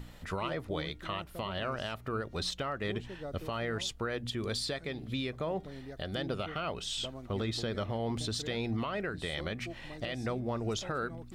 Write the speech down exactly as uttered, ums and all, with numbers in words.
driveway caught fire after it was started. The fire spread to a second vehicle and then to the house. Police say the home sustained minor damage and no one was hurt.